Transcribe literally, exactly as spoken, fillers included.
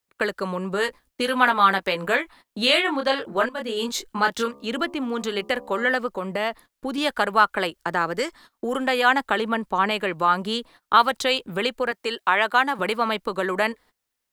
நாட்களுக்கு முன்பு திருமணமான பெண்கள் ஏழு முதல் ஒன்பது இன்ச் மற்றும் இருபத்தி மூன்று லிட்டர் கொள்ளளவு கொண்ட புதிய கர்வாக்களை அதாவது உருண்டையான களிமண் பானைகள் வாங்கி அவற்றை வெளிப்புறத்தில் அழகான வடிவமைப்புகளுடன்